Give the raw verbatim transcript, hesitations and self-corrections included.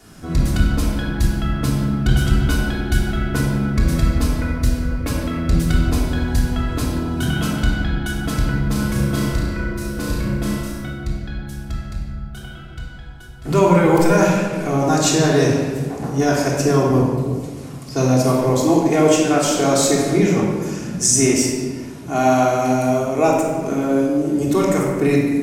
Доброе утро. Вначале я хотел бы задать вопрос. Ну, я очень рад, что я вас всех вижу здесь. Рад не только в